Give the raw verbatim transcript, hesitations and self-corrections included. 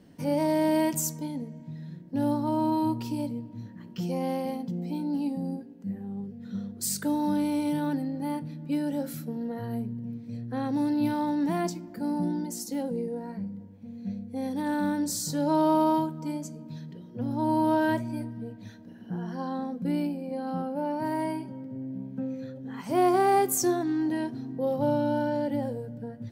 Head spinning, no kidding, I can't pin you down. What's going on in that beautiful mind? I'm on your magical mystery ride, and I'm so dizzy, don't know what hit me, but I'll be alright. My head's underwater, but